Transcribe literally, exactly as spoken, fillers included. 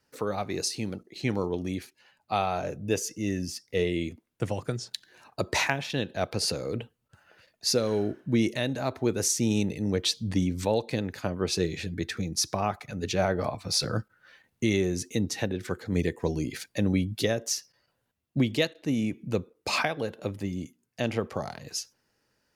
for obvious human humor relief, uh, this is a the Vulcans, a passionate episode. So we end up with a scene in which the Vulcan conversation between Spock and the JAG officer is intended for comedic relief, and we get we get the the pilot of the Enterprise